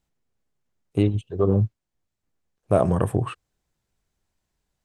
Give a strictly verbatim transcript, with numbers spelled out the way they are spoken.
ايه الشيطان؟ لا، معرفوش.